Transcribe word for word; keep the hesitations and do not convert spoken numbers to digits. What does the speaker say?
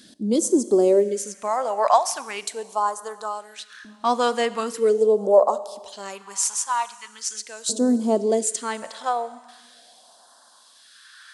Missus Blair and Missus Barlow were also ready to advise their daughters, although they both were a little more occupied with society than Missus Ghoster and had less time at home.